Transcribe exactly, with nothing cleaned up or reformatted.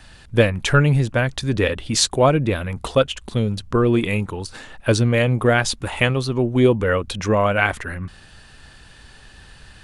Then, turning his back to the dead, he squatted down and clutched Clune's burly ankles as a man grasped the handles of a wheelbarrow to draw it after him.